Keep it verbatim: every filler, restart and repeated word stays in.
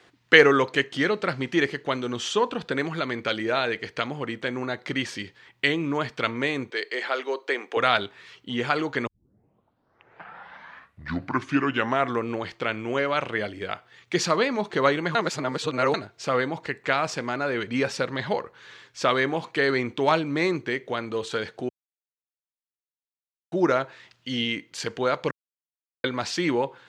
Pero lo que quiero transmitir es que cuando nosotros tenemos la mentalidad de que estamos ahorita en una crisis, en nuestra mente es algo temporal y es algo que nos... Yo prefiero llamarlo nuestra nueva realidad, que sabemos que va a ir mejor, sabemos que cada semana debería ser mejor, sabemos que eventualmente cuando se descubra y se pueda probar el masivo,